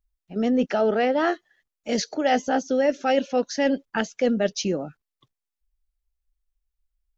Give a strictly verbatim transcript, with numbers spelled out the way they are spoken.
Hemendik aurrera, eskura ezazue Firefoxen azken bertsioa.